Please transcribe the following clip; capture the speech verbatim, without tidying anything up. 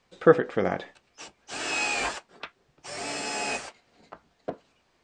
perfect for that.